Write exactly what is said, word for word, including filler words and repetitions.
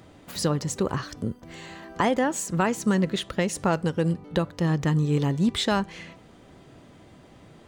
solltest du achten? All das weiß meine Gesprächspartnerin Doktor Daniela Liebscher.